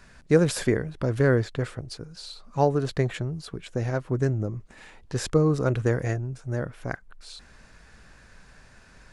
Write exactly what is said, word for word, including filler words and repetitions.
The other spheres, by various differences, all the distinctions which they have within them, dispose unto their ends and their effects.